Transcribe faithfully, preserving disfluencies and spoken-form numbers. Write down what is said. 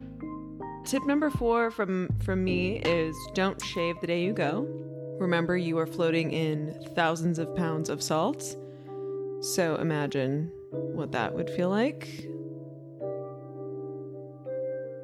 Tip number four from, from me is don't shave the day you go. Remember, you are floating in thousands of pounds of salt. So imagine what that would feel like.